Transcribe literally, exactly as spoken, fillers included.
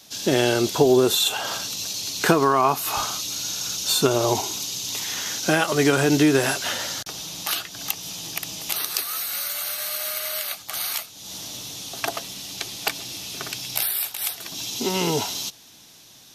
and pull this cover off. So uh, let me go ahead and do that. Mm.